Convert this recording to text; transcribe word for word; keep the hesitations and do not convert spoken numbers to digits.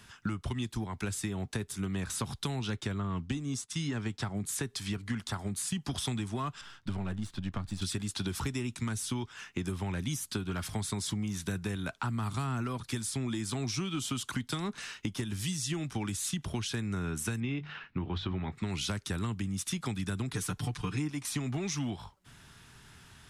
Le premier tour a placé en tête le maire sortant, Jacques-Alain Bénisti, avec quarante-sept virgule quarante-six pour cent des voix, devant la liste du Parti socialiste de Frédéric Massot et devant la liste de la France insoumise d'Adèle Amara. Alors, quels sont les enjeux de ce scrutin et quelle vision pour les six prochaines années? Nous recevons maintenant Jacques-Alain Bénisti, candidat donc à sa propre réélection. Bonjour.